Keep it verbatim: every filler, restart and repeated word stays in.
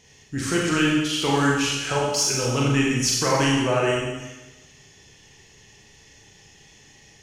Refrigerated storage helps in eliminating sprouting, rotting,